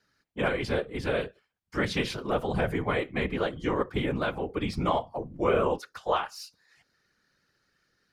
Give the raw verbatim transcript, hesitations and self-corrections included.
You know, he's a he's a British level heavyweight, maybe like European level, but he's not a world class.